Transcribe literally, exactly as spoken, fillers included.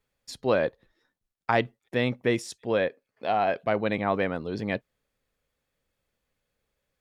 split. I think they split uh, by winning Alabama and losing it.